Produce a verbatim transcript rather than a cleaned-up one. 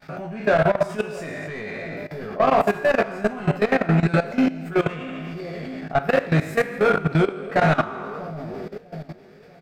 Ça conduit à avoir sur ces, ces, oh, cette terre, précisément une terre où l'idolâtrie fleurit, avec les sept peuples de Canaan.